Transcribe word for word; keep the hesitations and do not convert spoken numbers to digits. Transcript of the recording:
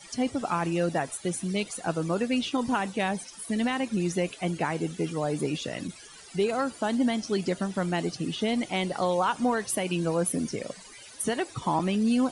type of audio that's this mix of a motivational podcast, cinematic music, and guided visualization. They are fundamentally different from meditation and a lot more exciting to listen to. Instead of calming you